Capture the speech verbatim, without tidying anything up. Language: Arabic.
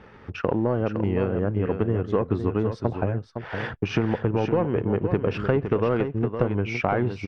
ان شاء الله يا ابني، يعني ربنا يرزقك الذريه الصالحه يعني. مش الم- الموضوع م- م- ما تبقاش خايف لدرجه ان انت مش عايز